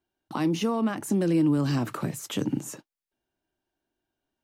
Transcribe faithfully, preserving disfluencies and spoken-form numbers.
I'm sure Maximilian will have questions.